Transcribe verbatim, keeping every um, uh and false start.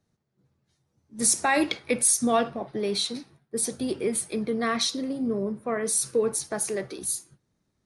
Despite its small population, the city is internationally known for its sports facilities.